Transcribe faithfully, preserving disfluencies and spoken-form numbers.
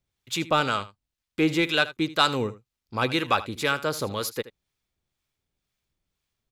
ची पानां, पेजेक लागपी तांदूळ, मागीर बाकीचें आतां समज तें